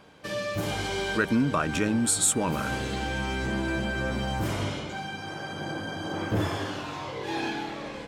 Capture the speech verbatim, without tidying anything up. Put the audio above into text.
Written by James Swallow.